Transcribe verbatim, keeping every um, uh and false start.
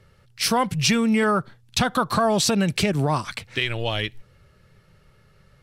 Trump Junior, Tucker Carlson, and Kid Rock. Dana White.